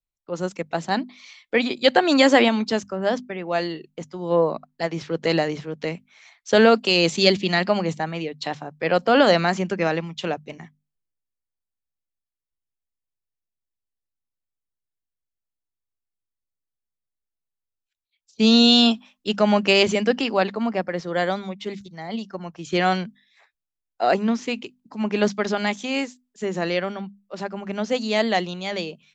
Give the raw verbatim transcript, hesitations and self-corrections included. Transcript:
cosas que pasan. Pero yo, yo también ya sabía muchas cosas, pero igual estuvo, la disfruté, la disfruté. Solo que sí, el final como que está medio chafa, pero todo lo demás siento que vale mucho la pena. Sí, y como que siento que igual como que apresuraron mucho el final y como que hicieron, ay, no sé, que- como que los personajes se salieron, un- o sea, como que no seguían la línea de